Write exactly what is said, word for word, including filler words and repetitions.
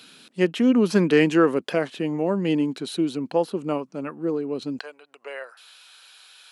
Yet Jude was in danger of attaching more meaning to Sue's impulsive note than it really was intended to bear.